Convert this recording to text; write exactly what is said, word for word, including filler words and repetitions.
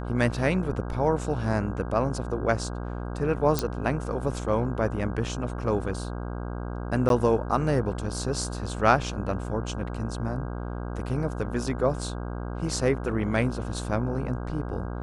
He maintained with a powerful hand the balance of the West till it was at length overthrown by the ambition of Clovis, and although unable to assist his rash and unfortunate kinsman, the king of the Visigoths, he saved the remains of his family and people